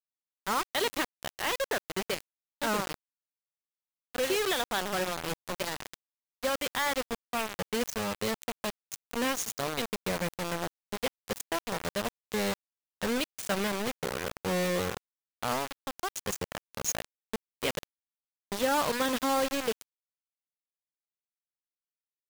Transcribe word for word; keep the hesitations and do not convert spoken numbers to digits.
Ja, eller katter. Nej, det är det. Ja. Det är kul i alla fall har det varit på det. Ja, det är det fortfarande. Det är så. Jag tror att den här säsongen tycker jag verkligen har varit jättespännande. Det har varit en mix av människor. Och ja, fantastiskt. Ja, och man har ju